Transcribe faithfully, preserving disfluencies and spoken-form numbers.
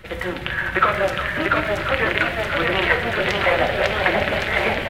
Because, because, because, because, because, because,